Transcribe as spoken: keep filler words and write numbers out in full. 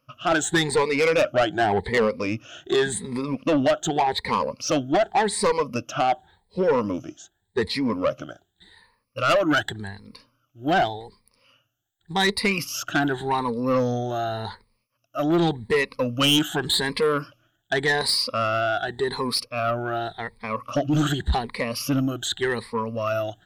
hottest things on the internet right now, apparently, is the, the What to Watch column. So what are some of the top horror movies that you would recommend? That I would recommend? Well, my tastes kind of run a little, uh, a little bit away from center, I guess. Uh, I did host our, uh, our our cult movie podcast, Cinema Obscura, for a while.